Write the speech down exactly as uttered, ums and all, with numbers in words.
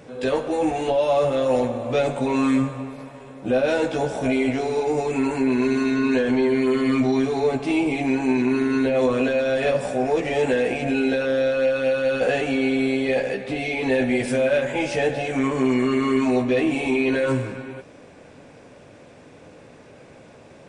اتقوا الله ربكم لا تخرجوهن من بيوتهن ولا يخرجن إلا أن يأتين بفاحشة مبينة